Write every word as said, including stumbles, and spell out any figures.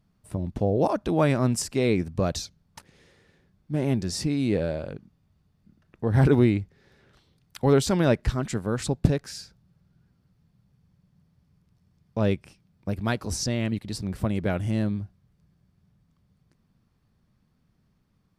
Phone pole walked away unscathed, but man, does he, uh, or how do we, or there's so many like controversial picks, like like Michael Sam. You could do something funny about him.